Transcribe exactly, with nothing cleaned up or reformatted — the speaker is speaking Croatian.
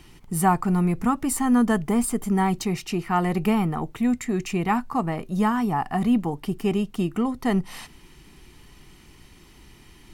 Zakonom je propisano da deset najčešćih alergena, uključujući rakove, jaja, ribu, kikiriki i gluten,